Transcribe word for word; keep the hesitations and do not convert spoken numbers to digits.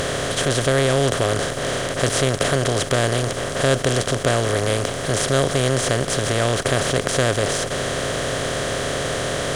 which was a very old one, had seen candles burning, heard the little bell ringing, and smelt the incense of the old Catholic service.